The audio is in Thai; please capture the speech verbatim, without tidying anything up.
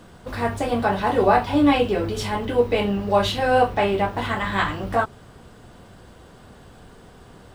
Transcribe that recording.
ลูกค้าใจเย็นก่อนนะคะหรือว่าถ้ายังไงเดี๋ยวดิฉันดูเป็นวอเชอร์ไปรับประทานอาหารกลาง